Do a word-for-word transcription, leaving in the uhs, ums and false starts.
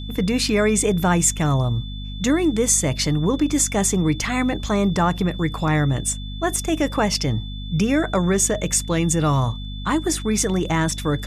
Fiduciary's Advice Column. During this section, we'll be discussing retirement plan document requirements. Let's take a question. Dear Arissa Explains It All, I was recently asked for a